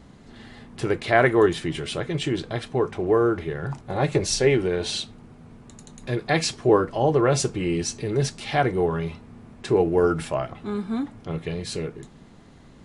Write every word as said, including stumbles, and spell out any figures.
to the categories feature. So I can choose export to Word here, and I can save this and export all the recipes in this category to a Word file. Mm-hmm. Okay, so